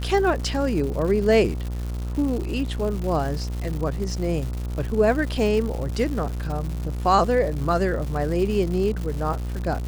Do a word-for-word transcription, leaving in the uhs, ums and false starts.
cannot tell you or relate who each one was and what his name. But whoever came or did not come, the father and mother of my lady in need were not forgotten.